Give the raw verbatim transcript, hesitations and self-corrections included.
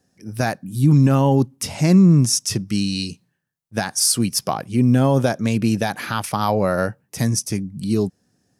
that you know tends to be that sweet spot. You know that maybe that half hour tends to yield